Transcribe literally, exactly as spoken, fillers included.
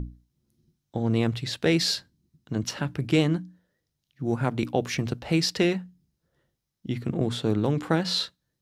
on the empty space and then tap again, you will have the option to paste here. You can also long press